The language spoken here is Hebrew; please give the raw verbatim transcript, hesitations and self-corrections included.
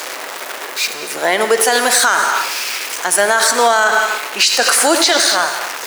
שנבראנו בצלמך. אז אנחנו ההשתקפות שלך,